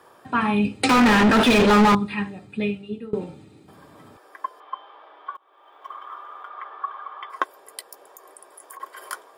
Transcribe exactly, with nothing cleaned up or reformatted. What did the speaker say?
ไปเท่านั้นโอเคเราลองทำแบบเพลงนี้ดู